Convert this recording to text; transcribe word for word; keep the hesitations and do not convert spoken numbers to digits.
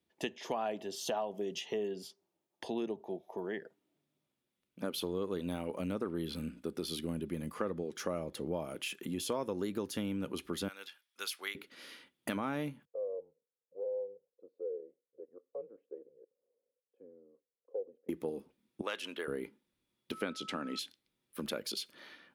to try to salvage his political career. Absolutely. Now, another reason that this is going to be an incredible trial to watch, you saw the legal team that was presented this week. Am I um, wrong to say that you're understating it to call these people legendary defense attorneys from Texas?